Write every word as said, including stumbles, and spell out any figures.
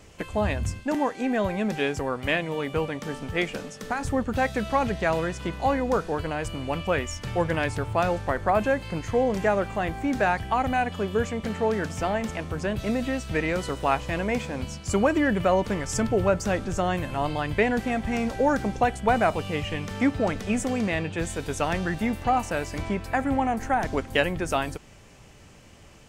to clients. No more emailing images or manually building presentations. Password-protected project galleries keep all your work organized in one place. Organize your files by project, control and gather client feedback, automatically version control your designs, and present images, videos, or flash animations. So whether you're developing a simple website design, an online banner campaign, or a complex web application, Viewpoint easily manages the design review process and keeps everyone on track with getting designs